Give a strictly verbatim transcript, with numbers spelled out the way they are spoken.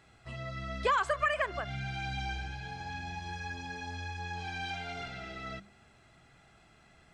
क्या असर पड़ेगा इन पर?